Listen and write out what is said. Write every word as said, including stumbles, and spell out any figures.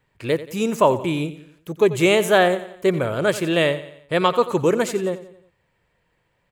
फाटल्या तीन फावटीं तुका जें जाय तें मेळनाशिल्लें हें म्हाका खबर नाशिल्लें.